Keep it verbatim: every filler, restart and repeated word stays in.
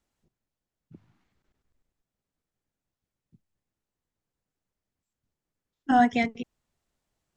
Oke, oke.